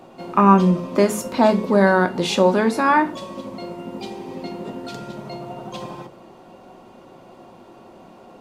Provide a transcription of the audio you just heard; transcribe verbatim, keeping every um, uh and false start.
on this peg where the shoulders are.